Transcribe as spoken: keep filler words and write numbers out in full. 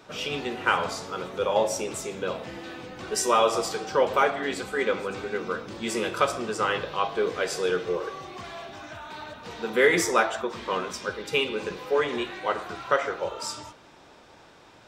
machined in-house on a Vidal C N C mill. This allows us to control five degrees of freedom when maneuvering, using a custom-designed opto-isolator board. The various electrical components are contained within four unique waterproof pressure holes.